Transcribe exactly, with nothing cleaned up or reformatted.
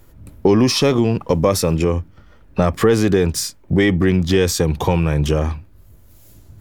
Olusegun Obasanjo na president wey bring G S M come Naija.